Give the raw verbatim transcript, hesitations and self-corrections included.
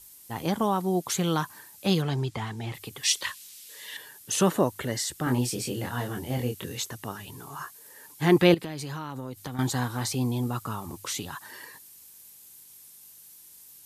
Eroavuuksilla ei ole mitään merkitystä. Sofokles panisi sille aivan erityistä painoa. Hän pelkäisi haavoittavansa Racinin vakaumuksia.